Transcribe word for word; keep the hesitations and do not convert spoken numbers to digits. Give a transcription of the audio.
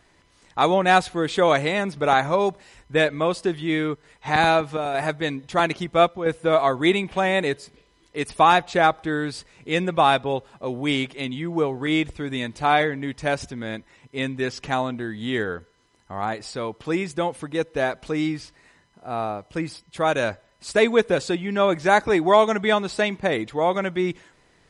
I won't ask for a show of hands, but I hope that most of you have uh, have been trying to keep up with uh, our reading plan. It's it's five chapters in the Bible a week, and you will read through the entire New Testament in this calendar year. All right, so please don't forget that. Please, uh, please try to stay with us so you know exactly. We're all going to be on the same page. We're all going to be